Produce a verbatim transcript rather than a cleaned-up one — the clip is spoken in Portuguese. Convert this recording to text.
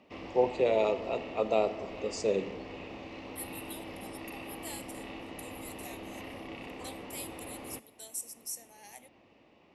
Qual que é a, a, a data da série? Ainda não tem data até agora. Não tem grandes mudanças no cenário.